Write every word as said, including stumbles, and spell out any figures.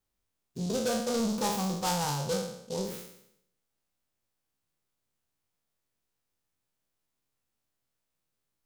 Obrigado pela indicação do Parada. Hoje.